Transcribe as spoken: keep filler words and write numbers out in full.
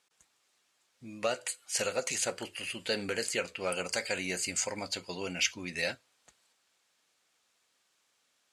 Bat, zergatik zapuztu zuten berezi hartua gertakariez informatzeko duen eskubidea?